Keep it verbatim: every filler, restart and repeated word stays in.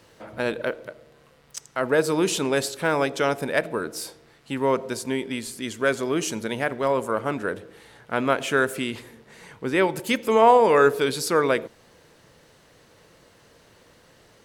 a, a, a resolution list kind of like Jonathan Edwards. He wrote this new, these, these resolutions, and he had well over a hundred. I'm not sure if he was able to keep them all or if it was just sort of like